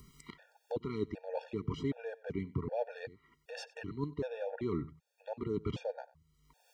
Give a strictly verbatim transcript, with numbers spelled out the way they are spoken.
Otra etimología posible, pero improbable, es el monte de Auriol, nombre de persona.